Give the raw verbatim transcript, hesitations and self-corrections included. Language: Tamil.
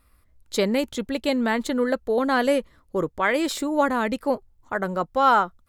சென்னை ட்ரிப்ளிகேன் மேன்ஷன் உள்ள போனாலே ஒரு பழைய ஷூ வாட அடிக்கும், அடங்கப்பா.